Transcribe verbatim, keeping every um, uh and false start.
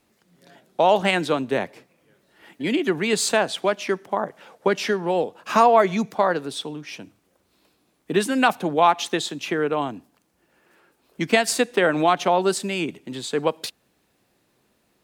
All hands on deck. You need to reassess what's your part, what's your role, how are you part of the solution? It isn't enough to watch this and cheer it on. You can't sit there and watch all this need and just say, well,